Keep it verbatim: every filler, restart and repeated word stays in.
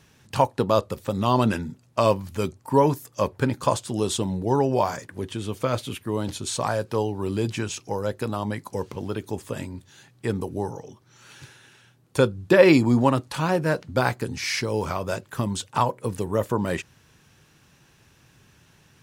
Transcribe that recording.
talked about the phenomenon of the growth of Pentecostalism worldwide, which is the fastest growing societal, religious, or economic or political thing in the world. Today, we want to tie that back and show how that comes out of the Reformation.